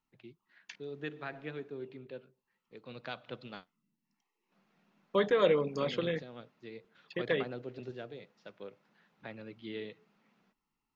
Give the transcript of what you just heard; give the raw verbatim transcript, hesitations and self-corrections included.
কি, তো ওদের ভাগ্যে হয়তো ওই টিমটার কোনো কাপ টাপ না, হইতে পারে বন্ধু, মনে আসলে হচ্ছে আমার যে হয়তো সেটাই। ফাইনাল পর্যন্ত যাবে, তারপর ফাইনালে গিয়ে